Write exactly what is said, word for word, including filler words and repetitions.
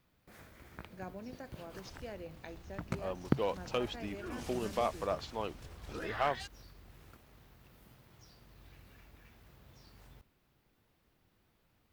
Gabonetako abestiaren aitzakiaz... Um, we've got Toasty falling back for that snipe that they have.